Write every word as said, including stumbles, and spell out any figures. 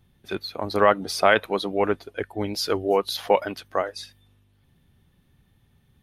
on the rugby side was awarded a Queen's Awards for Enterprise.